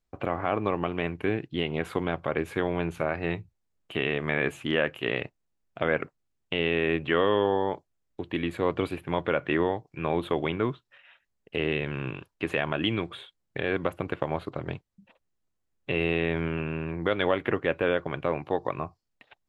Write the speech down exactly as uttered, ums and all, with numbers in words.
a trabajar normalmente y en eso me aparece un mensaje que me decía que, a ver, eh, yo utilizo otro sistema operativo, no uso Windows, em, que se llama Linux. Es bastante famoso también. Em, bueno, igual creo que ya te había comentado un poco, ¿no?